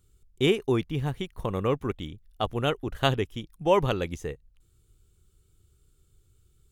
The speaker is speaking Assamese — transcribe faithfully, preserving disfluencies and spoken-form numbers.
এই ঐতিহাসিক খননৰ প্ৰতি আপোনাৰ উৎসাহ দেখি বৰ ভাল লাগিছে!